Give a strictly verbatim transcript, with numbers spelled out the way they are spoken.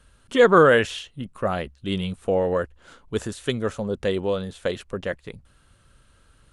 "Gibberish!" he cried, leaning forward, with his fingers on the table and his face projecting.